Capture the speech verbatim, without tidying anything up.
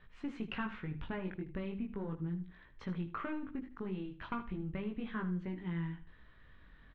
Sissy Caffrey played with baby Boardman till he crowed with glee, clapping baby hands in air.